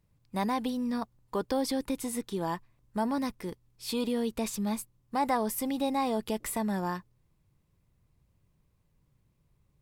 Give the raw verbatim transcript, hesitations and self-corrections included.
なな便のご搭乗手続きはまもなく終了いたします。まだお済みでないお客様は、